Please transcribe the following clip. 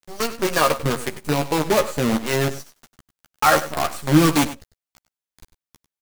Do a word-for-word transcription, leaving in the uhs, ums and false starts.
absolutely not a perfect film, but what film is? Our thoughts will be